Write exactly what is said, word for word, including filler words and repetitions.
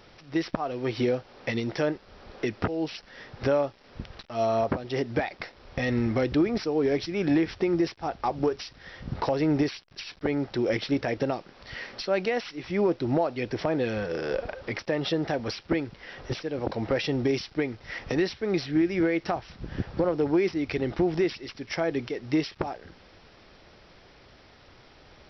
this part over here, and in turn it pulls the uh, plunger head back. And by doing so, you're actually lifting this part upwards, causing this spring to actually tighten up. So I guess if you were to mod, you have to find a extension type of spring instead of a compression based spring. And this spring is really very tough. One of the ways that you can improve this is to try to get this part